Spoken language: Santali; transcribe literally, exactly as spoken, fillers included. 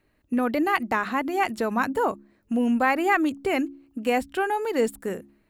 ᱱᱚᱸᱰᱮᱱᱟᱜ ᱰᱟᱦᱟᱨ ᱨᱮᱭᱟᱜ ᱡᱚᱢᱟᱜ ᱫᱚ ᱢᱩᱢᱵᱟᱭ ᱨᱮᱭᱟᱜ ᱢᱤᱫᱴᱟᱝ ᱜᱮᱥᱴᱨᱳᱱᱚᱢᱤ ᱨᱟᱹᱥᱠᱟᱹ ᱾